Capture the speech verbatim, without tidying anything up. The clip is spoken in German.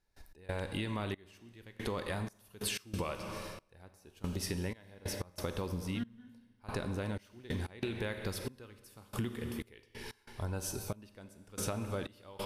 der ehemalige Schuldirektor Ernst Fritz Schubert, der hat es jetzt schon ein bisschen länger her, das war zweitausendsieben, hat er an seiner Schule in Heidelberg das Unterrichtsfach Glück entwickelt. Und das fand ich ganz interessant, weil ich auch